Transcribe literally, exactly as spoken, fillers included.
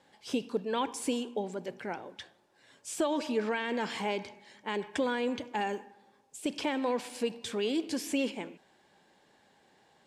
He could not see over the crowd. So he ran ahead and climbed a sycamore fig tree to see him.